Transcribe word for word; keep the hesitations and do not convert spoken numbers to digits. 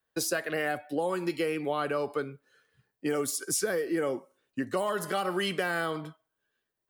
the second half, blowing the game wide open. You know, say, you know, your guard's got to rebound.